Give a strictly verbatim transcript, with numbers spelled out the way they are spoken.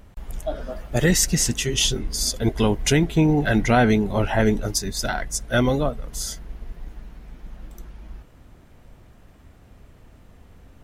Risky situations include drinking and driving or having unsafe sex, among others.